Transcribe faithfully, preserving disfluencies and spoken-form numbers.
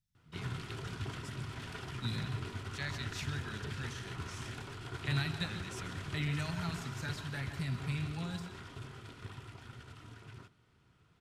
Yeah, which actually triggered the Christians. And I th- and you know how successful that campaign was?